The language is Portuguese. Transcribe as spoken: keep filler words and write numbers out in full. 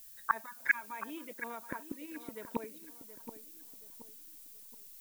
Aí vai ficar, vai rir, depois vai ficar triste, depois...